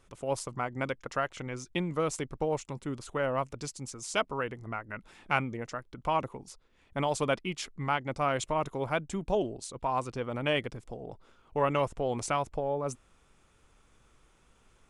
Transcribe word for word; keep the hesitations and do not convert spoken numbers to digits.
The force of magnetic attraction is inversely proportional to the square of the distances separating the magnet and the attracted particles, and also that each magnetized particle had two poles, a positive and a negative pole, or a north pole and a south pole, as